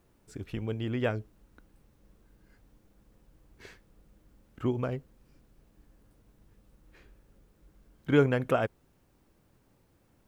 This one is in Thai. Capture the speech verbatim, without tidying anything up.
สื่อพิมพ์วันนี้หรือยังรู้ไหมเรื่องนั้นกลาย